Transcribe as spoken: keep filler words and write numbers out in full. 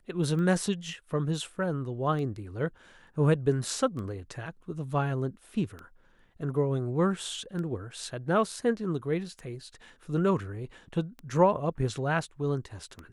It was a message from his friend the wine dealer, who had been suddenly attacked with a violent fever, and growing worse and worse, had now sent in the greatest haste for the notary to draw up his last will and testament.